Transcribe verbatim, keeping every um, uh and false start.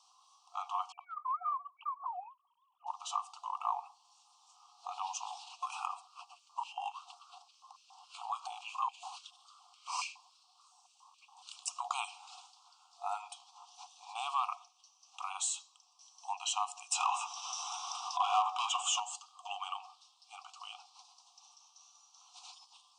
and I think orders have to go down. And also, I have a phone. Can we leave now? Okay. And never press on the shaft itself. I have a piece of soft aluminum in between.